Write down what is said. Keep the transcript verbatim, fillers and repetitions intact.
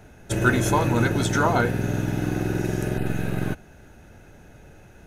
It was pretty fun when it was dry.